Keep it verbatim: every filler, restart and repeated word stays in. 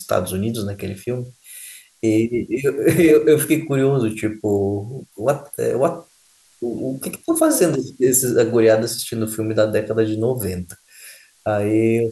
Estados Unidos naquele filme. E eu, eu, eu fiquei curioso, tipo, what, eh, what, o, o que que estão fazendo esses aguriados assistindo o filme da década de noventa? Aí